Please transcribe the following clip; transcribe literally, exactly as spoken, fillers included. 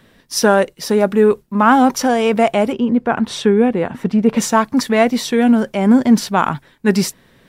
Så, så jeg blev meget optaget af, hvad er det egentlig børn søger der? Fordi det kan sagtens være, at de søger noget andet end svar, når de